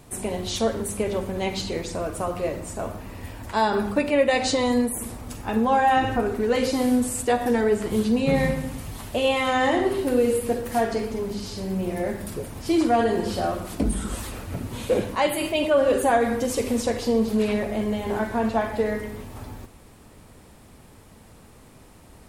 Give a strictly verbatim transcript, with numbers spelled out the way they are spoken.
It's going to shorten the schedule for next year, so it's all good. So, um, quick introductions. I'm Laura, Public Relations. Stefan, our resident engineer. Anne, who is the project engineer. She's running the show. Isaac Finkel, who is our district construction engineer, and then our contractor,